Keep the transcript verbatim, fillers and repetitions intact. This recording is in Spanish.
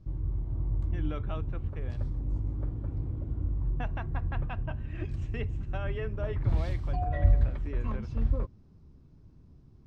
El Lockout of Heaven. Sí, estaba viendo ahí como, eh, cuál será la que está así, es verdad.